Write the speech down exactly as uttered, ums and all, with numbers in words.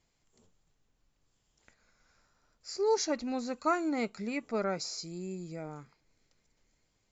слушать музыкальные клипы россия